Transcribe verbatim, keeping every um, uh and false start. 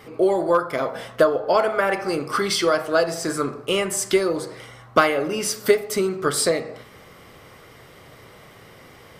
or workout that will automatically increase your athleticism and skills by at least fifteen percent.